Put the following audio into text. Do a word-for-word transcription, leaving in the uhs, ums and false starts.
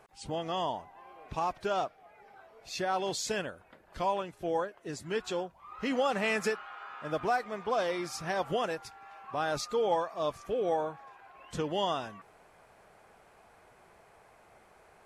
Swung on. Popped up. Shallow center. Calling for it is Mitchell. He one-hands it, and the Blackman Blaze have won it by a score of four to one.